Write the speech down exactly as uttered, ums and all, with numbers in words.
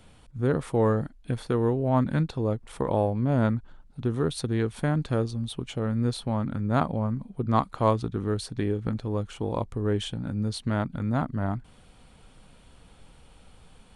Therefore, if there were one intellect for all men, the diversity of phantasms which are in this one and that one would not cause a diversity of intellectual operation in this man and that man.